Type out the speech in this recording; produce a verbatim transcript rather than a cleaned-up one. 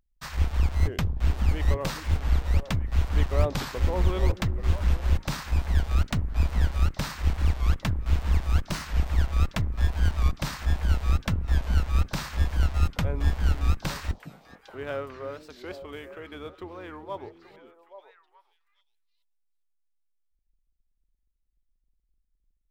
Vi går, vi går an till kontrollrullen. And we have uh, successfully created a two-layer bubble.